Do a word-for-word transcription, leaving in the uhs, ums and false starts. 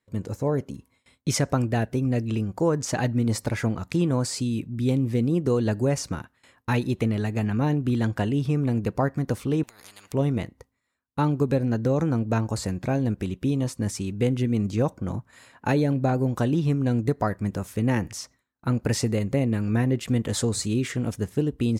Authority. Isa pang dating naglingkod sa Administrasyong Aquino, si Bienvenido Laguesma, ay itinalaga naman bilang kalihim ng Department of Labor and Employment. Ang gobernador ng Bangko Sentral ng Pilipinas na si Benjamin Diokno ay ang bagong kalihim ng Department of Finance. Ang presidente ng Management Association of the Philippines